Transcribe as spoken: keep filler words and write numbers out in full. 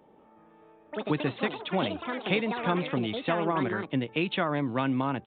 With the six twenty, cadence comes from the accelerometer in the H R M Run monitor.